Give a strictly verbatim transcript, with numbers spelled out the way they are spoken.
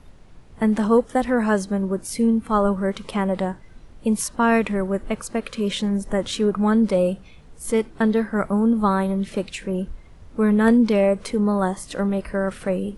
and the hope that her husband would soon follow her to Canada inspired her with expectations that she would one day sit under her own vine and fig tree, where none dared to molest or make her afraid.